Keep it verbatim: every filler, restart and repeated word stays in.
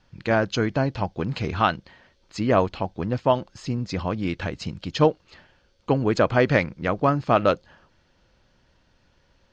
嘅最低託管期限，只有託管一方先至可以提前結束。工會就批評有關法律